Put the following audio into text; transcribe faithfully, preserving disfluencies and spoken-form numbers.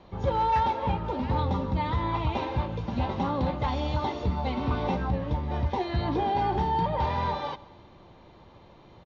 ช่วยให้คุณท่องใจอย่าเข้าใจว่าฉันเป็นกระสือ